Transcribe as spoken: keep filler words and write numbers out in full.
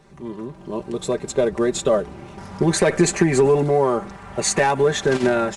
Mm-hmm. Well, it looks like it's got a great start. It looks like this tree is a little more established and uh,